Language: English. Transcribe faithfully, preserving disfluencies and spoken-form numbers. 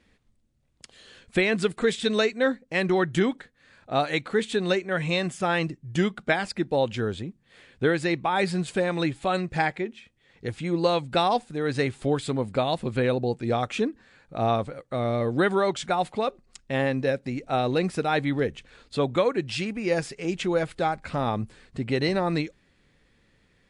Fans of Christian Laettner and or Duke, uh, a Christian Laettner hand-signed Duke basketball jersey. There is a Bison's Family Fun package. If you love golf, there is a foursome of golf available at the auction, uh, uh, River Oaks Golf Club, and at the uh, links at Ivy Ridge. So go to G B S H O F dot com to get in on the